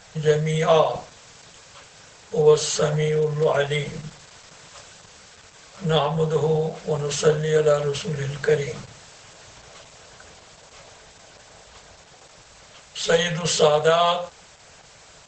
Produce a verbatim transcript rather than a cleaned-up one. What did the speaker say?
جميعا هو السميع العليم نحمده ونصلي على رسول الكريم سيد السادات